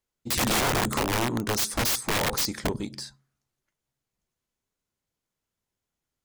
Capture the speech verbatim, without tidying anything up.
Ethylenglycol und das Phosphoroxychlorid.